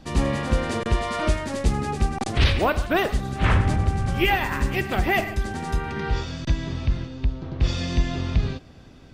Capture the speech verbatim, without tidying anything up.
What's this? Yeah, it's a hit!